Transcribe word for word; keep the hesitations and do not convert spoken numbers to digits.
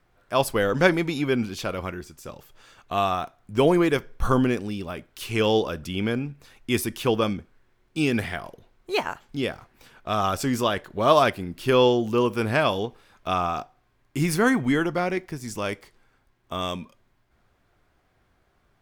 elsewhere, maybe even the Shadowhunters itself, uh, the only way to permanently like kill a demon is to kill them in hell. Yeah. Yeah. Uh, so he's like, well, I can kill Lilith in hell. Uh, he's very weird about it because he's like, um,